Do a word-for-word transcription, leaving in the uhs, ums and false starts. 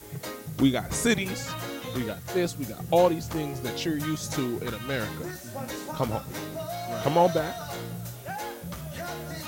We got cities, we got this, we got all these things that you're used to in America. Come home. Come on back.